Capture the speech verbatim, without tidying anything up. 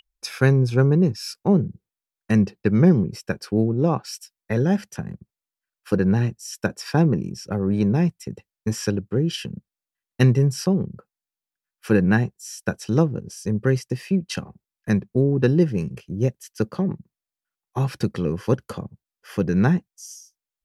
friends reminisce on, and the memories that will last a lifetime, for the nights that families are reunited in celebration and in song, for the nights that lovers embrace the future and all the living yet to come. Afterglow Vodka for the nights.